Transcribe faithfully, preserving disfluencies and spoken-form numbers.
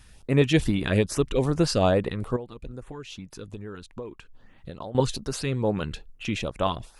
In a jiffy, I had slipped over the side and curled up in the fore sheets of the nearest boat, and almost at the same moment, she shoved off.